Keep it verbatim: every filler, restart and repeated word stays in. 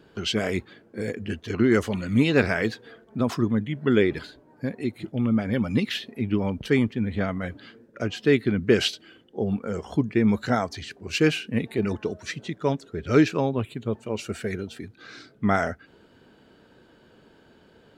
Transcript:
zij uh, de terreur van de meerderheid, dan voel ik me diep beledigd. He, ik ondermijn helemaal niks. Ik doe al tweeëntwintig jaar mijn uitstekende best om een uh, goed democratisch proces. Ik ken ook de oppositiekant. Ik weet heus wel dat je dat wel eens vervelend vindt. Maar